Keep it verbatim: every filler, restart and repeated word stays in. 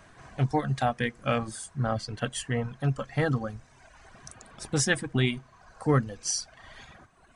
important topic of mouse and touchscreen input handling, specifically coordinates.